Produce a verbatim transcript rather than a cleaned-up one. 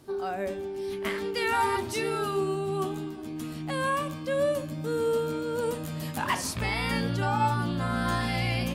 And there I do, I do, I spend all night